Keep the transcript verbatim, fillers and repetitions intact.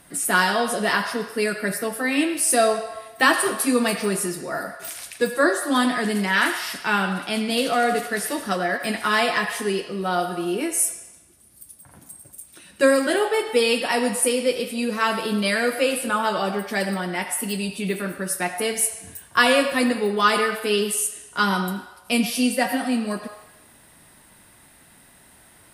styles of the actual clear crystal frame. So that's what two of my choices were. The first one are the Nash, um, and they are the crystal color, and I actually love these. They're a little bit big. I would say that if you have a narrow face, and I'll have Audra try them on next to give you two different perspectives. I have kind of a wider face, um, and she's definitely more